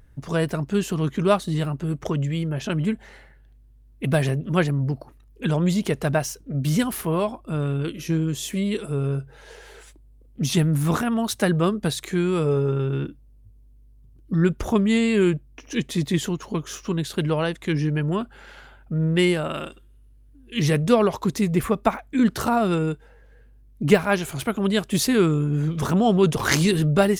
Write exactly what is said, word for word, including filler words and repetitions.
on pourrait être un peu sur le reculoir, se dire un peu produit, machin, bidule. Et ben, j'ad moi, j'aime beaucoup. Leur musique, elle tabasse bien fort. Heu, je suis, heu, j'aime vraiment cet album parce que, heu, le premier, heu, c'était surtout surtout un extrait de leur live que j'aimais moins, mais heu, j'adore leur côté des fois pas ultra, heu, garage, enfin, je sais pas comment dire, tu sais, heu, vraiment en mode ri balai